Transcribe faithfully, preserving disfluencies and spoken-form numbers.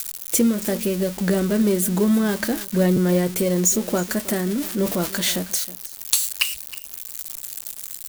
Timothy akega kugamba amezi g'omwaka bwanyuma yateranisa okwa kataano n'okwa kashatu.